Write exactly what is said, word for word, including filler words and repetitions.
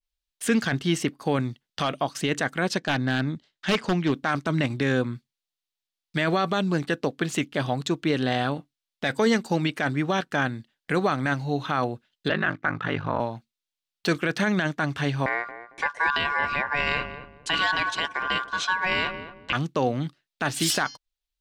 ซึ่งขันทีสิบคนถอดออกเสียจากราชการนั้นให้คงอยู่ตามตำแหน่งเดิมแม้ว่าบ้านเมืองจะตกเป็นสิทธิ์แก่หงจูเปียนแล้วแต่ก็ยังคงมีการวิวาทกันระหว่างนางโฮเฮาและนางตังไทฮอจนกระทั่งนางตังไทฮออังตงตัดศีรษะ